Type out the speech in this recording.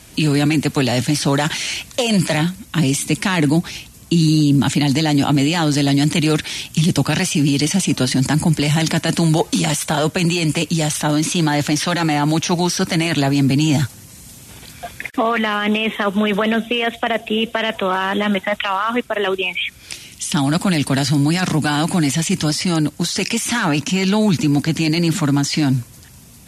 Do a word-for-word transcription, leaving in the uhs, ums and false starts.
y obviamente pues la defensora entra a este cargo y a final del año, a mediados del año anterior, y le toca recibir esa situación tan compleja del Catatumbo, y ha estado pendiente y ha estado encima. Defensora, me da mucho gusto tenerla, bienvenida. Hola Vanessa, muy buenos días para ti, para toda la mesa de trabajo y para la audiencia. Está uno con el corazón muy arrugado con esa situación. ¿Usted qué sabe? ¿Qué es lo último que tienen información?